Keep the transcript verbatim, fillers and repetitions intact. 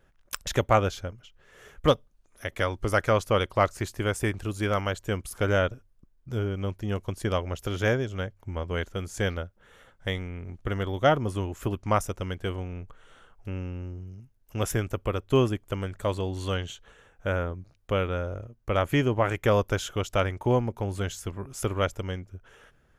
escapar das chamas. Pronto, aquela, depois há aquela história, claro que se isto tivesse sido introduzido há mais tempo, se calhar uh, não tinham acontecido algumas tragédias, né? Como a do Ayrton Senna em primeiro lugar, mas o Felipe Massa também teve um, um, um acidente aparatoso e que também lhe causou lesões uh, para, para a vida. O Barrichello até chegou a estar em coma, com lesões cerebrais também de,